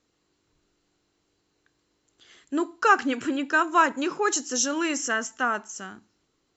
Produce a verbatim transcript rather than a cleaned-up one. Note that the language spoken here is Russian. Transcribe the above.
ну как не паниковать не хочется же лысой остаться